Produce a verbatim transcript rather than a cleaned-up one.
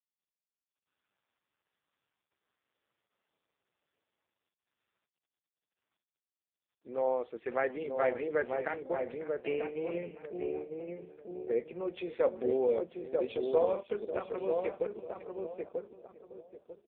Nossa, você vai vir, vai vir, vai ficar com vai vir, vai ter é, que notícia boa. Deixa eu só perguntar para você, perguntar para você, perguntar para você.